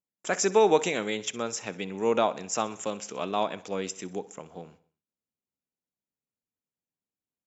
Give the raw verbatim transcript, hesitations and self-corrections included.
Flexible working arrangements have been rolled out in some firms to allow employees to work from home.